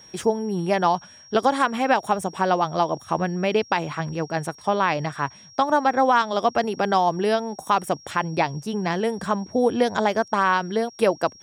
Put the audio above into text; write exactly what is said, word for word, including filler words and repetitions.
ช่วงนี้เนาะแล้วก็ทำให้แบบความสัมพันธ์ระหว่างเรากับเขามันไม่ได้ไปทางเดียวกันสักเท่าไหร่นะคะต้องระมัดระวังแล้วก็ประนีประนอมเรื่องความสัมพันธ์อย่างยิ่งนะเรื่องคำพูดเรื่องอะไรก็ตามเรื่องเกี่ยวกับ